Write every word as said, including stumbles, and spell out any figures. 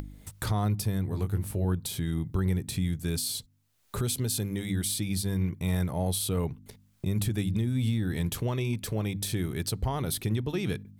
content. We're looking forward to bringing it to you this Christmas and New Year season, and also into the new year in twenty twenty-two. It's upon us. Can you believe it?